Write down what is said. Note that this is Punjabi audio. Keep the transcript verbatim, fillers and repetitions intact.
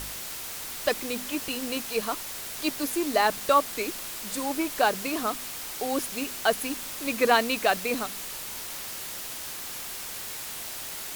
ਤਕਨੀਕੀ ਟੀਮ ਨੇ ਕਿਹਾ ਕੀ ਤੁਸੀਂ ਲੈਪਟਾਪ 'ਤੇ ਜੋ ਵੀ ਕਰਦੇ ਹਾਂ ਉਸ ਦੀ ਅਸੀਂ ਨਿਗਰਾਨੀ ਕਰਦੇ ਹਾਂ।